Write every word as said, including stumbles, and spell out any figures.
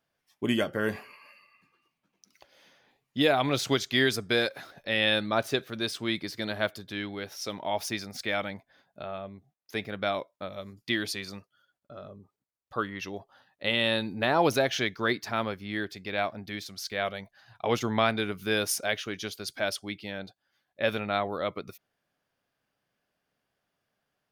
What do you got, Perry? Yeah, I'm going to switch gears a bit, and my tip for this week is going to have to do with some off-season scouting, um, thinking about um, deer season um, per usual. And now is actually a great time of year to get out and do some scouting. I was reminded of this actually just this past weekend. Evan and I were up at the